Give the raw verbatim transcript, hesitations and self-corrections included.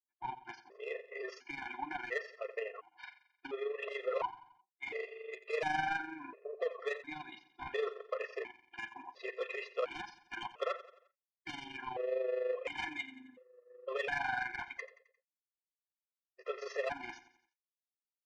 Es que alguna vez, ahorita ya no, tuve un libro que era un compendio de historias, me parece, como siete o ocho historias, el autor, pero eran en novela gráfica. Entonces eran